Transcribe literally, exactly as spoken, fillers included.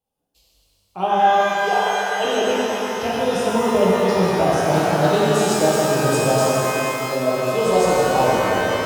Uh, yeah, I mean, I think definitely similar, but I think this one's best. I, I think this is best because it's less like, uh, it feels less like a holiday.